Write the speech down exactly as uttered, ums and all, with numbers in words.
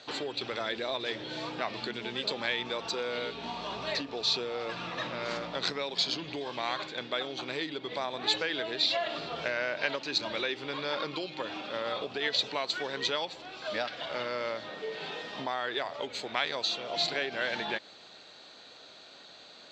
voor te bereiden. Alleen, nou, we kunnen er niet omheen dat uh, Tibos uh, uh, een geweldig seizoen doormaakt en bij ons een hele bepalende speler is. Uh, en dat is dan wel even een, een domper. Uh, op de eerste plaats voor hemzelf. Ja. Uh, maar ja, ook voor mij als, als trainer. En ik denk